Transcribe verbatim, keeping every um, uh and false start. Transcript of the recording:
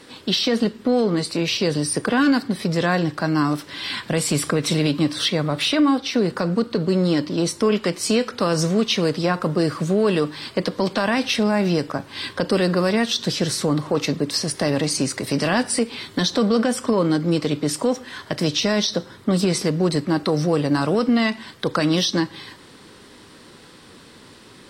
исчезли, полностью исчезли с экранов, ну, федеральных каналов российского телевидения. Это уж я вообще молчу, их как будто бы нет. Есть только те, кто озвучивает якобы их волю. Это полтора человека, которые говорят, что Херсон хочет быть в составе Российской Федерации, на что благосклонно Дмитрий Песков отвечает, что, ну, если будет на то воля народная, то, конечно,